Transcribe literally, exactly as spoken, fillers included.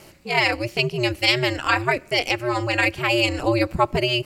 Yeah, we're thinking of them, and I hope that everyone went okay and all your property